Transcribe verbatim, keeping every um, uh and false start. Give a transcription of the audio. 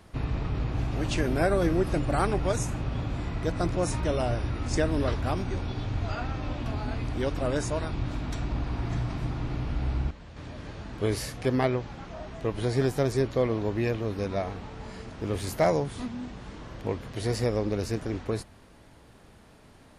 Ocho de enero y muy temprano, pues. ¿Qué tanto hace que la hicieron el cambio? Y otra vez ahora. Pues qué malo. Pero pues así le están haciendo todos los gobiernos de, la, de los estados. Uh-huh. Porque pues es a donde les entra el impuesto.